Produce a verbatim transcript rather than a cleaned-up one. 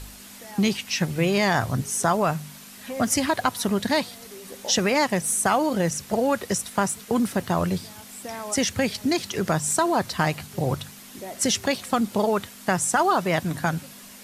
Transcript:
nicht schwer und sauer. Und sie hat absolut recht. Schweres, saures Brot ist fast unverdaulich. Sie spricht nicht über Sauerteigbrot. Sie spricht von Brot, das sauer werden kann.